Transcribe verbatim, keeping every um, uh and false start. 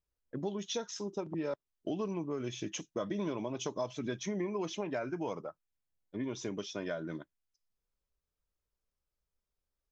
E, buluşacaksın tabii ya. Olur mu böyle şey? Çok ya bilmiyorum, bana çok absürt. Ya. Çünkü benim de başıma geldi bu arada. Ya bilmiyorum, senin başına geldi mi?